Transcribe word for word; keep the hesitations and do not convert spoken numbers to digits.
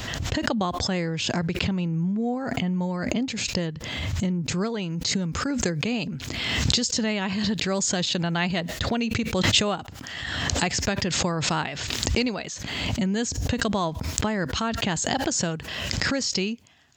Pickleball players are becoming more and more interested in drilling to improve their game. Just today, I had a drill session and I had twenty people show up. I expected four or five. Anyways, in this Pickleball Fire podcast episode, Christy,